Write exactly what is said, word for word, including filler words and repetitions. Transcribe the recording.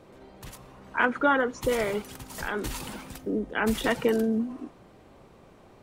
I've gone upstairs. I'm, I'm checking